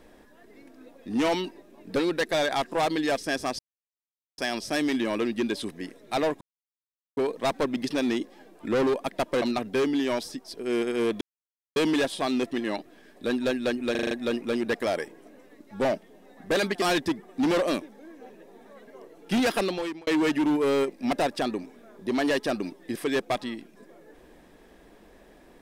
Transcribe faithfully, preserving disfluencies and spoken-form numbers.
ñoom dañu déclaré à trois milliards cinq cent cinquante-cinq millions la ñu jënde suuf bi alors que rapport bi gis na ni loolu ak tappale am ndax deux millions six deux milliards soixante-neuf millions lañ lañ lañ lañ la ñu déclaré bon beneen bi ci analytique numéro un kii nga xam ne mooy mooy wayjuru Matar Thiandoum di Mandiaye Thiandoum il faisait partie